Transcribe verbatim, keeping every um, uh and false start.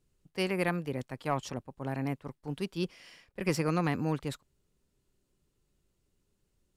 Telegram, diretta chiocciola popolarenetwork punto it, perché secondo me molti ascoltatori